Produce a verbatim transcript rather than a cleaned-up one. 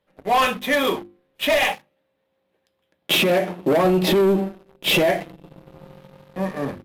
One, two, check. Check, one, two, check. Mm-mm.